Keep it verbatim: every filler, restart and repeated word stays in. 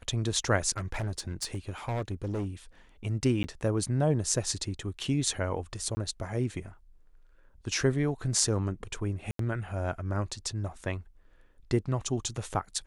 In distress and penitence he could hardly believe. Indeed, there was no necessity to accuse her of dishonest behaviour. The trivial concealment between him and her amounted to nothing, did not alter the fact